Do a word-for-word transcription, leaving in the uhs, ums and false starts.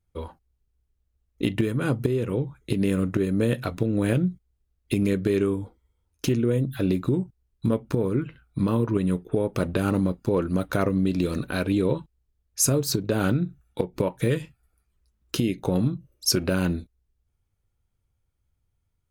I dwe me abiro i nino dwe me abungwen inge bedo ki lweny aligu mapol ma orwenyo kwo pa dano mapol makato milion aryo, South Sudan opoke ki kom Sudan.